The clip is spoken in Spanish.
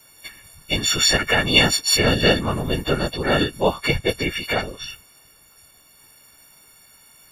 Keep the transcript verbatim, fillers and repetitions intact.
En sus cercanías se halla el monumento natural Bosques Petrificados.